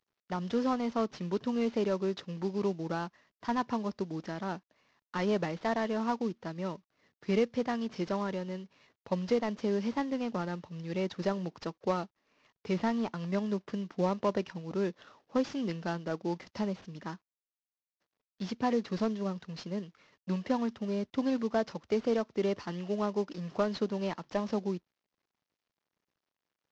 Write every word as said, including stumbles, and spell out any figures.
남조선에서 진보통일 세력을 종북으로 몰아 탄압한 것도 모자라 아예 말살하려 하고 있다며 괴뢰패당이 제정하려는 범죄단체의 해산 등에 관한 법률의 조작 목적과 대상이 악명 높은 보안법의 경우를 훨씬 능가한다고 규탄했습니다. 이십팔일 조선중앙통신은 논평을 통해 통일부가 적대 세력들의 반공화국 인권소동에 앞장서고 있다.